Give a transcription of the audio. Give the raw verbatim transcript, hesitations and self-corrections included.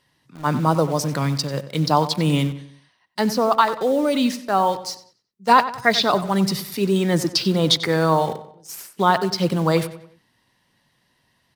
my mother wasn't going to indulge me in. And so I already felt that pressure of wanting to fit in as a teenage girl was slightly taken away from me.